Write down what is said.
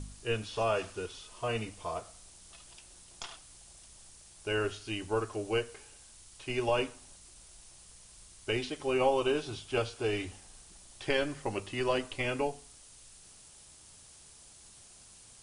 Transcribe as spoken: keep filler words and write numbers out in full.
inside this Heine pot. There's the vertical wick tea light. Basically all it is is just a tin from a tea light candle